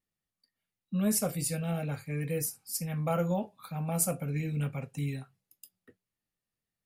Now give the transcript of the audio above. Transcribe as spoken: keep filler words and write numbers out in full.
No es aficionada al ajedrez, sin embargo, jamás ha perdido una partida.